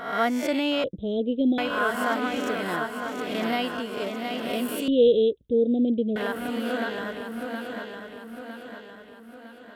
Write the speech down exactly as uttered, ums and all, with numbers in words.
വഞ്ചനയെ ഭാഗികമായി പ്രോത്സാഹിപ്പിച്ചതിനാൽ N I tick N C A A ടൂർണമെന്റിനുള്ള പിന്തുണ